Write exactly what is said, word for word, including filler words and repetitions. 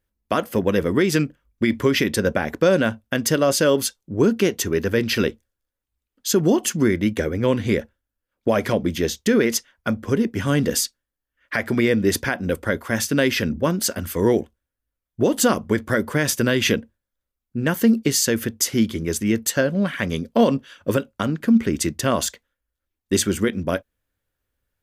But for whatever reason, we push it to the back burner and tell ourselves we'll get to it eventually. So what's really going on here? Why can't we just do it and put it behind us? How can we end this pattern of procrastination once and for all? What's up with procrastination? Nothing is so fatiguing as the eternal hanging on of an uncompleted task. This was written by